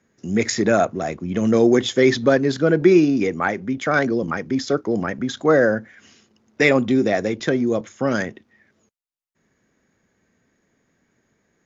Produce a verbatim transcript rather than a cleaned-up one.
mix it up. Like, you don't know which face button is going to be. It might be triangle, it might be circle, it might be square. They don't do that. They tell you up front,